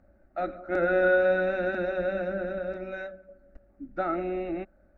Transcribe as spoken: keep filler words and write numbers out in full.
अकल दंग